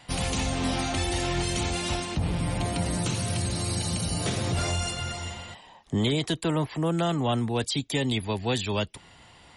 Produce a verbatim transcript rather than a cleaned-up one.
Ny tontolon'ny finoana no hanomboantsika ny vaovao azo ato.